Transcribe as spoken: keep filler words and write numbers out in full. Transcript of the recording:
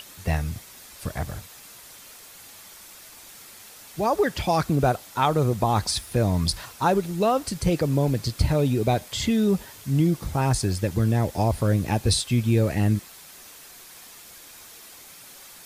them forever. While we're talking about out-of-the-box films, I would love to take a moment to tell you about two new classes that we're now offering at the studio. And